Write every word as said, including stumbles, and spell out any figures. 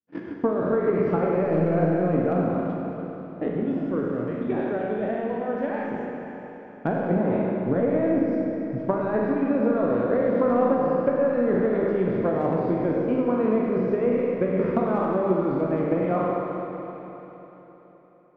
For a freaking tight end who hasn't really done much. Hey, he was the first round pick. He got drafted ahead of Lamar Jackson. I, hey, Ravens, front, I tweeted this earlier. Ravens front office is better than your favorite team's front office because even when they make mistakes, they come out roses when they make up.